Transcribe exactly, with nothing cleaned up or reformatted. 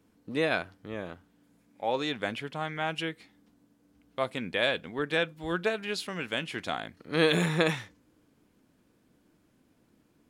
Yeah, yeah. All the Adventure Time magic, fucking dead. We're dead. We're dead just from Adventure Time.